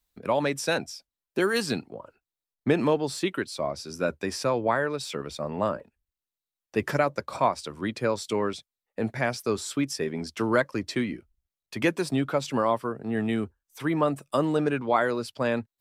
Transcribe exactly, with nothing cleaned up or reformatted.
It all made sense. There isn't one. Mint Mobile's secret sauce is that they sell wireless service online. They cut out the cost of retail stores and pass those sweet savings directly to you. To get this new customer offer and your new three-month unlimited wireless plan,